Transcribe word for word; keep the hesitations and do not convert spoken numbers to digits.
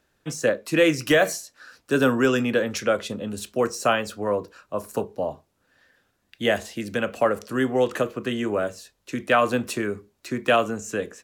Mindset. Today's guest doesn't really need an introduction in the sports science world of football. Yes, he's been a part of three World Cups with the U S, two thousand two, two thousand six,